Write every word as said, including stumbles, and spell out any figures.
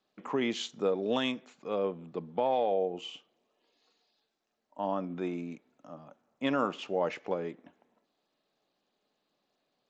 increase the length of the balls on the uh, inner swash plate